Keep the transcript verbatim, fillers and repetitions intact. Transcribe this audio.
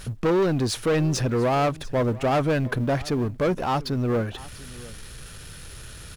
Bill and his friends had arrived while the driver and conductor were both out on the road.